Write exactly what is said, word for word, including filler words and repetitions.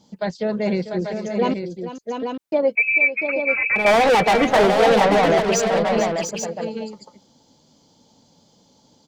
Pasión de Jesús. La, la, la magia de la tarde para el día de la vida.